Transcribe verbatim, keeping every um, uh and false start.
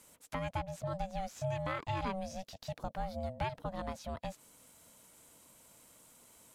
C'est un établissement dédié au cinéma et à la musique qui propose une belle programmation esthétique.